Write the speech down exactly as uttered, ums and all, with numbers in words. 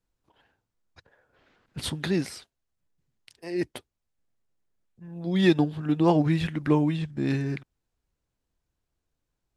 Elles sont grises. Et t- oui et non. Le noir, oui. Le blanc, oui. Mais